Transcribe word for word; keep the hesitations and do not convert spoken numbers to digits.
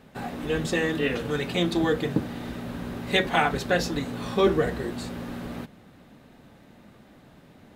You know what I'm saying? Yeah. When it came to working hip hop, especially hood records,